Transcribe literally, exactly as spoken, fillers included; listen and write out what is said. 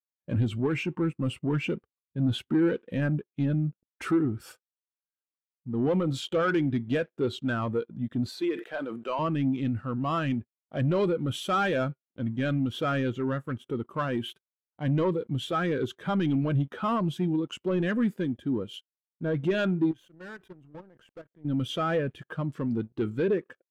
and his worshipers must worship in the Spirit and in truth. The woman's starting to get this now, that you can see it kind of dawning in her mind. I know that Messiah, and again, Messiah is a reference to the Christ, I know that Messiah is coming, and when he comes, he will explain everything to us. Now again, these Samaritans weren't expecting a Messiah to come from the Davidic